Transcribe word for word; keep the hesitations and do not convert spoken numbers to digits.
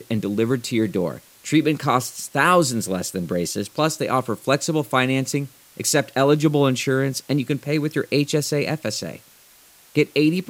and delivered to your door. Treatment costs thousands less than braces, plus they offer flexible financing, accept eligible insurance, and you can pay with your H S A F S A. Get eighty percent